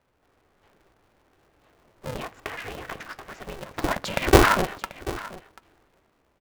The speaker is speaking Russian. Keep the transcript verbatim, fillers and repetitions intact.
Нет, скажи, я хочу, чтобы за меня платили.